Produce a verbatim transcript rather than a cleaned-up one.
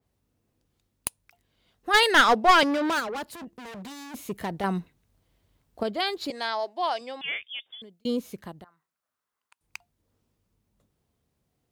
Hwan na obo nnwom a watu nodin sikadam? Kwajanchi na obo nnwom nodin sikadam.